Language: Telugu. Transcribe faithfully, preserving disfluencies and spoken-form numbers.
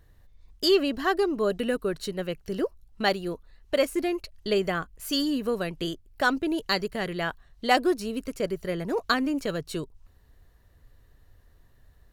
ఈ విభాగం బోర్డులో కూర్చున్న వ్యక్తులు మరియు ప్రెసిడెంట్ లేదా సిఇఒ వంటి కంపెనీ అధికారుల లఘు జీవితచరిత్రలను అందించవచ్చు.